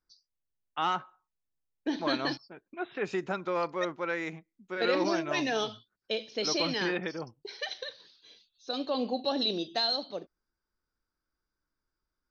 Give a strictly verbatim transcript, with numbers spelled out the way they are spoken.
Ah, bueno, no sé si tanto va por, por ahí, pero, pero es muy bueno, bueno. Eh, se lo llena. Considero. Son con cupos limitados porque